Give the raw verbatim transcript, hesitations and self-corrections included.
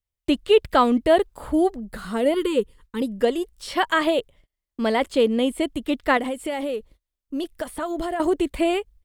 Ticket counter खूप घाणेरडे आणि गलिच्छ आहे. मला चेन्नईचे तिकीट काढायचे आहे, मी कसा उभा राहू तिथे?